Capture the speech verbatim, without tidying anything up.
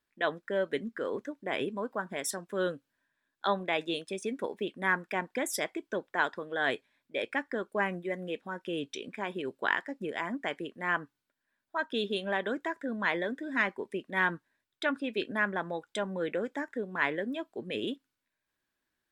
động cơ vĩnh cửu thúc đẩy mối quan hệ song phương. Ông đại diện cho chính phủ Việt Nam cam kết sẽ tiếp tục tạo thuận lợi để các cơ quan doanh nghiệp Hoa Kỳ triển khai hiệu quả các dự án tại Việt Nam. Hoa Kỳ hiện là đối tác thương mại lớn thứ hai của Việt Nam, trong khi Việt Nam là một trong mười đối tác thương mại lớn nhất của Mỹ.